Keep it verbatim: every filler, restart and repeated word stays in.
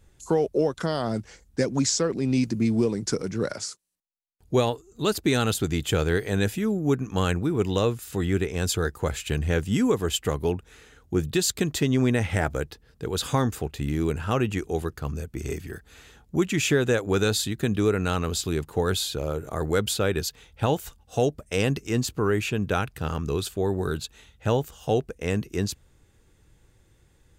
pro or con, that we certainly need to be willing to address. Well, let's be honest with each other, and if you wouldn't mind, we would love for you to answer a question. Have you ever struggled with discontinuing a habit that was harmful to you, and how did you overcome that behavior? Would you share that with us? You can do it anonymously, of course. Uh, our website is health hope and inspiration dot com. Those four words, health hope and inspiration.